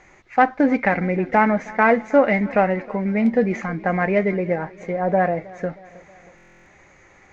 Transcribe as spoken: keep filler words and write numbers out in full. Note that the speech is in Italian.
Fattosi carmelitano scalzo, entrò nel convento di Santa Maria delle Grazie ad Arezzo.